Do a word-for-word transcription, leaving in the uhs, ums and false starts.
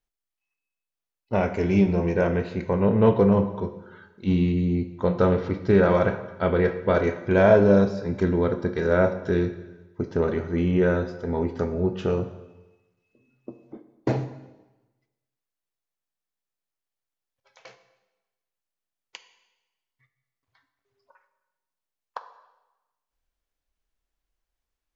Ah, qué lindo, mira, México, no, no conozco. Y contame, ¿fuiste a, var- a varias, varias playas? ¿En qué lugar te quedaste? ¿Fuiste varios días? ¿Te moviste mucho?